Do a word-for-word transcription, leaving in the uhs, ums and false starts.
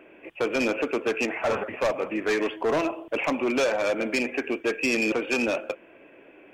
سجلنا ستة وثلاثين حالة إصابة بفيروس كورونا. الحمد لله من بين ستة وثلاثين سجلنا